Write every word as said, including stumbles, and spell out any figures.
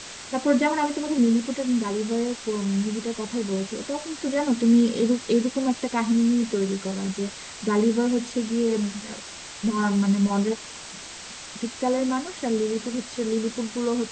তারপর যেমন আমি তোমাকে লিলিপুটের গালিবয়ের মুভিটার কথাই বলেছি, ওটাও কিন্তু জানো তুমি এরকম এরকম একটা কাহিনী নিয়ে তৈরি করা, যে গালিবয় হচ্ছে গিয়ে আহ, মানে মডার্ন কালের মানুষ, আর লিলিপুট হচ্ছে লিলিপুট গুলো